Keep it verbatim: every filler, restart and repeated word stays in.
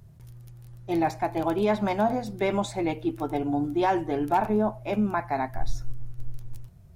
En las categorías menores vemos el equipo del Mundial del Barrio en Macaracas.